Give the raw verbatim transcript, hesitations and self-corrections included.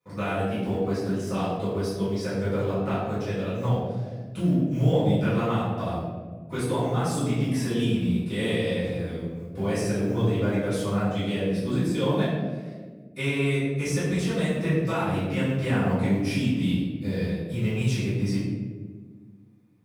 Dare tipo questo è il salto, questo mi serve per l'attacco, eccetera. No, tu muovi per la mappa questo ammasso di pixelini che può essere uno dei vari personaggi che hai a disposizione e, e semplicemente vai pian piano che uccidi eh, i nemici che ti si